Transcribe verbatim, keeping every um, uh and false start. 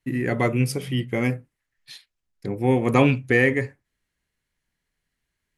e a bagunça fica, né? Então vou, vou dar um pega.